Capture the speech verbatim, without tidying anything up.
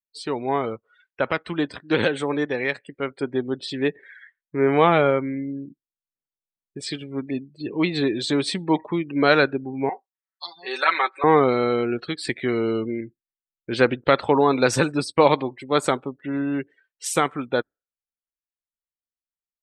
Si au moins euh, t'as pas tous les trucs de la journée derrière qui peuvent te démotiver. Mais moi, euh, qu'est-ce que je voulais dire? Oui, j'ai j'ai aussi beaucoup eu de mal à des moments. Et là maintenant, euh, le truc c'est que euh, j'habite pas trop loin de la salle de sport, donc tu vois, c'est un peu plus simple.